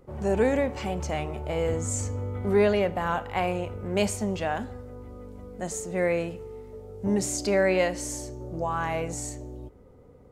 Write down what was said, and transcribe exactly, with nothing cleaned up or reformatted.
The Ruru painting is really about a messenger, this very mysterious, wise